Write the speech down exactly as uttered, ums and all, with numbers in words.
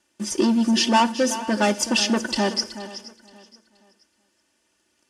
des ewigen Schlafes bereits verschluckt hat.